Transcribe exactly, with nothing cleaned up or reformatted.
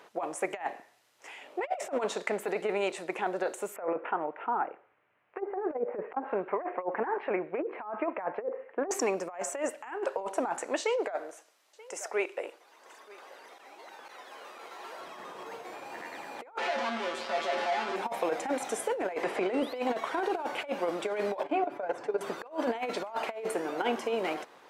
once again. Maybe someone should consider giving each of the candidates a solar panel tie. This innovative fashion peripheral can actually recharge your gadgets, listening devices, and automatic machine guns discreetly. The Arcade Ambulance project by Andy Hoffel attempts to simulate the feeling of being in a crowded arcade room during what he refers to as the golden age of arcades in the nineteen eighties.